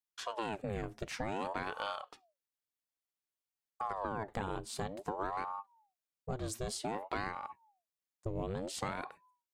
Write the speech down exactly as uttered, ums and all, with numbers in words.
She gave me of the tree and I ate. The Lord God said to the woman, "What is this you have done?" The woman said,